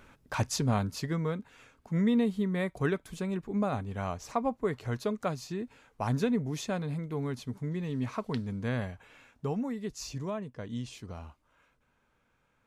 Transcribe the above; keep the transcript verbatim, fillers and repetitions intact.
같지만 지금은 국민의힘의 권력투쟁일 뿐만 아니라 사법부의 결정까지 완전히 무시하는 행동을 지금 국민의힘이 하고 있는데 너무 이게 지루하니까 이 이슈가.